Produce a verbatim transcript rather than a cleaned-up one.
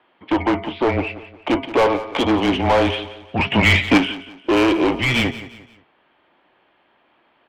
também possamos captar cada vez mais os turistas a, a virem